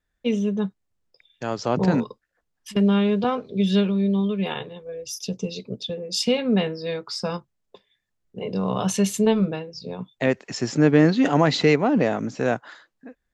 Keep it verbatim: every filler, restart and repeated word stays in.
İzledim. Ya zaten O senaryodan güzel oyun olur yani. Böyle stratejik mi stratejik. Şeye mi benziyor yoksa? Neydi o? Assassin'e mi benziyor? evet sesine benziyor ama şey var ya mesela